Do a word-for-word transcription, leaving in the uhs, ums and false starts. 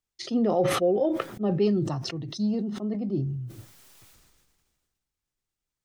skynde al folop nei binnen ta troch de kieren fan de gerdinen.